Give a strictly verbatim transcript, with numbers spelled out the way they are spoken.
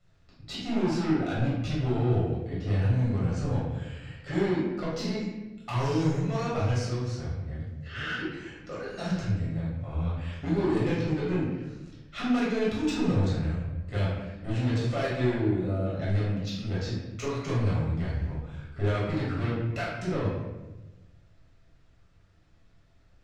튀김옷을 안 입히고 이렇게 하는 거라서 그 껍질이 아우 얼마나 말할 수 없어요. 그냥 또렷한 게 그냥. 어. 그리고 옛날 통닭은 한 마리가 그냥 통째로 나오잖아요. 그러니까 요즘같이 프라이드 양념치킨같이 쪼각쪼각 나오는 게 아니고 그래갖고 이제 그걸 딱 뜯어